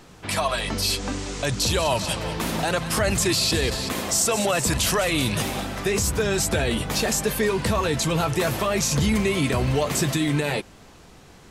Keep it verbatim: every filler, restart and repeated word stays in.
College, a job, an apprenticeship, somewhere to train. This Thursday, Chesterfield College will have the advice you need on what to do next.